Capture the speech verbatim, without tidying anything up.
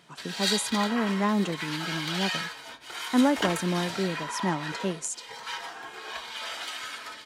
coffee has a smaller and rounder bean than on the other, and likewise a more agreeable smell and taste.